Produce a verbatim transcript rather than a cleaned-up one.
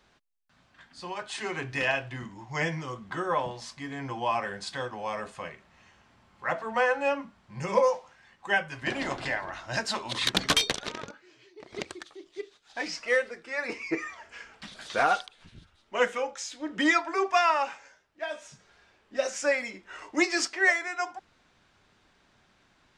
So what should a dad do when the girls get into water and start a water fight? Reprimand them? No. Grab the video camera. That's what we should do. I scared the kitty. That, my folks, would be a blooper. Yes. Yes, Sadie. We just created a